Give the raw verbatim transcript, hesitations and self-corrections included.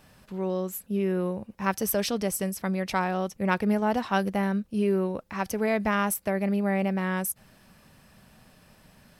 rules. You have to social distance from your child. You're not going to be allowed to hug them. You have to wear a mask. They're going to be wearing a mask.